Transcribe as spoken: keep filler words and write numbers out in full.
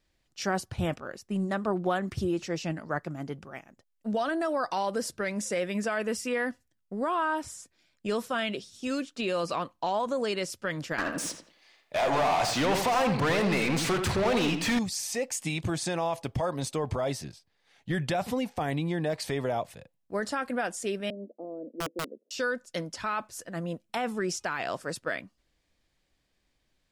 Trust Pampers, the number one pediatrician recommended brand. Want to know where all the spring savings are this year? Ross. You'll find huge deals on all the latest spring trends. At Ross, you'll find brand names for twenty to sixty percent off department store prices. You're definitely finding your next favorite outfit. We're talking about savings on your favorite shirts and tops, and I mean every style for spring.